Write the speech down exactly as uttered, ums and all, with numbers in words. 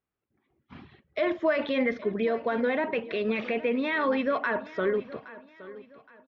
Él fue quien descubrió cuando era pequeña que tenía oído absoluto.